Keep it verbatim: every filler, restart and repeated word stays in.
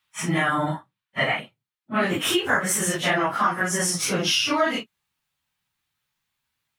to know today. One of the key purposes of general conferences is to ensure that